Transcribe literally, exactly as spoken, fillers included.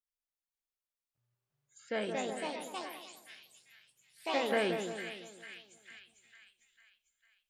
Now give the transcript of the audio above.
seis, seis, seis,